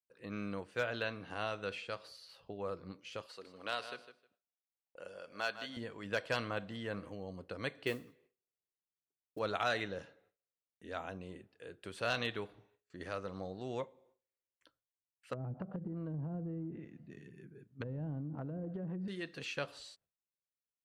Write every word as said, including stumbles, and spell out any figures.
إنه فعلا هذا الشخص هو الشخص المناسب ماديا، وإذا كان ماديا هو متمكن والعائلة يعني تسانده في هذا الموضوع، فأعتقد أن هذا بيان على جاهزية الشخص